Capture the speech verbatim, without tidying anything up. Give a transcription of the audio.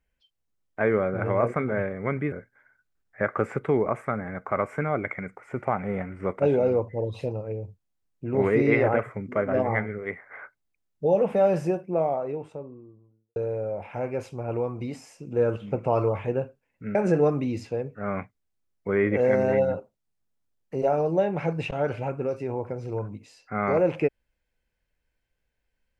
ايوه، هو اصلا ون بيس، هي قصته اصلا يعني قراصنة، ولا كانت قصته عن ايه يعني بالظبط ايوه ايوه، عشان؟ قراصنة، ايوه. وايه لوفي ايه عايز هدفهم طيب، عايزين يطلع. يعملوا ايه؟ هو لوفي عايز يطلع يوصل آه، حاجة اسمها الوان بيس، اللي هي مم. القطعة الواحدة، مم. كنز الوان بيس، فاهم؟ اه، وايه دي بتعمل ايه دي؟ آه يعني والله ما حدش عارف لحد دلوقتي هو كنز الوان بيس اه. ولا الكلمة.